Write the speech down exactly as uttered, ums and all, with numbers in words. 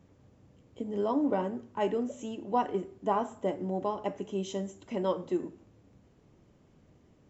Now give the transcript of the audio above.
in the long run I don't see what it does that mobile applications cannot do